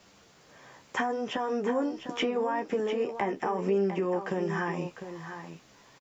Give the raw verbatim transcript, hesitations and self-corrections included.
Tan Chan Boon, J Y Pillay and Alvin Yeo Khirn Hai.